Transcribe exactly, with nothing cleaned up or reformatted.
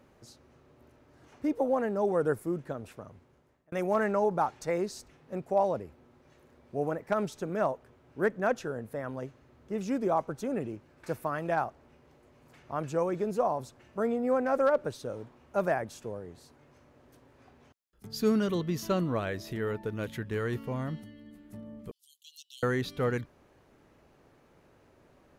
People want to know where their food comes from, and they want to know about taste and quality. Well, when it comes to milk, Rick Nutcher and family gives you the opportunity to find out. I'm Joey Gonzalez, bringing you another episode of Ag Stories. Soon it'll be sunrise here at the Nutcher Dairy Farm. The dairy started